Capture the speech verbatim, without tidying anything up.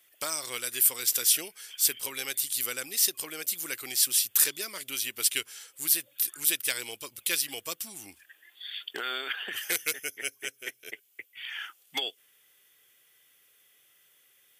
par la déforestation. Cette problématique, il va l'amener. Cette problématique, vous la connaissez aussi très bien, Marc Dauzier, parce que vous êtes, vous êtes carrément pas, quasiment papou, vous. Euh... bon.